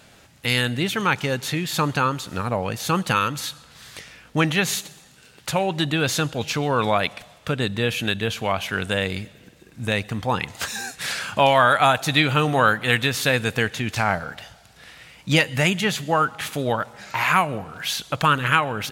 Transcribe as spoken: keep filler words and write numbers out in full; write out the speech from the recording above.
And these are my kids who sometimes, not always, sometimes, when just told to do a simple chore like put a dish in a dishwasher, they they complain. Or uh, to do homework, they just say that they're too tired. Yet they just worked for hours upon hours